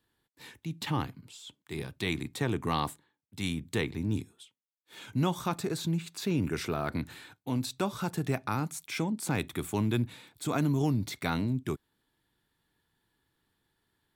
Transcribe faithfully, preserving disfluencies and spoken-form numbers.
Die Times, der Daily Telegraph, die Daily News. Noch hatte es nicht zehn geschlagen, und doch hatte der Arzt schon Zeit gefunden zu einem Rundgang durch